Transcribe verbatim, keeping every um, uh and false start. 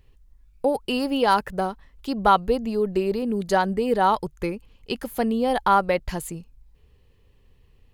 ਉਹ ਇਹ ਵੀ ਆਖਦਾ ਕੀ ਬਾਬੇ ਦਿਓ ਡੇਰੇ ਨੂੰ ਜਾਂਦੇ ਰਾਹ ਉਤੇ ਇਕ ਫਨੀਅਰ ਆ ਬੈਠਾ ਸੀ.